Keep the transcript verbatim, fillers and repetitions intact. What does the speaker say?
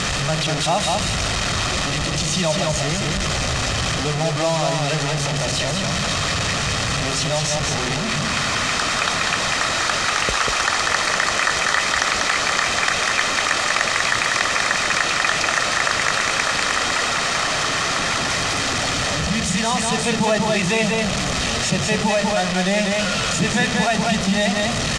Mathieu il était ici l'an passé. Le Mont Blanc a une vraie représentation. Le silence est pour lui. Le silence, c'est fait pour être brisé, c'est fait pour être malmené, c'est fait pour être piétiné.